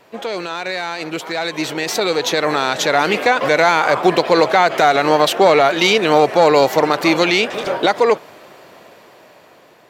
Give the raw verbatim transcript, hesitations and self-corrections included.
È un'area industriale dismessa dove c'era una ceramica, verrà appunto collocata la nuova scuola lì, il nuovo polo formativo lì. La collocazione